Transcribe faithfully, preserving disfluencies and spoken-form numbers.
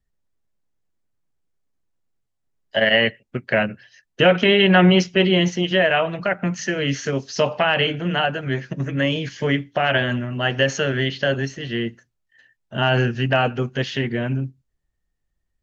É complicado. Pior que na minha experiência em geral nunca aconteceu isso. Eu só parei do nada mesmo, nem fui parando. Mas dessa vez tá desse jeito. A vida adulta chegando.